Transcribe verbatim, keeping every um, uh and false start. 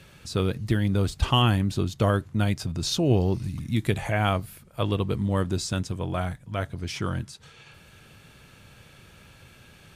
So that during those times, those dark nights of the soul, you could have a little bit more of this sense of a lack, lack of assurance.